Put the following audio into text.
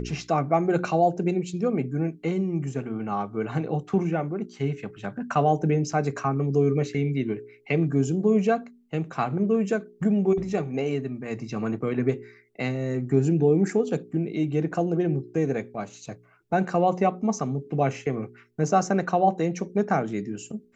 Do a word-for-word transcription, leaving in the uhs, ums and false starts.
İşte abi ben böyle kahvaltı benim için diyorum ya günün en güzel öğünü abi böyle. Hani oturacağım böyle keyif yapacağım. Ve kahvaltı benim sadece karnımı doyurma şeyim değil böyle. Hem gözüm doyacak hem karnım doyacak. Gün boyu diyeceğim ne yedim be diyeceğim. Hani böyle bir e, gözüm doymuş olacak. Gün e, geri kalanı beni mutlu ederek başlayacak. Ben kahvaltı yapmazsam mutlu başlayamıyorum. Mesela sen de kahvaltı en çok ne tercih ediyorsun?